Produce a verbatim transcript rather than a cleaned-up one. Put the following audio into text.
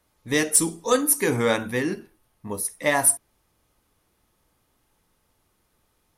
Wer zu uns gehören will, muss erst